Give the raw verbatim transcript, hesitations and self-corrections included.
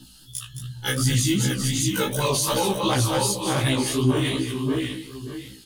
Exigir, exigir que qualsevol plaça es pari o soroll